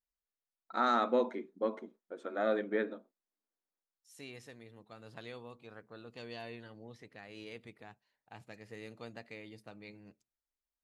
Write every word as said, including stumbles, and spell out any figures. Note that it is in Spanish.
Ah, Bucky, Bucky, el soldado de invierno. Sí, ese mismo, cuando salió Bucky, recuerdo que había ahí una música ahí épica, hasta que se dieron cuenta que ellos también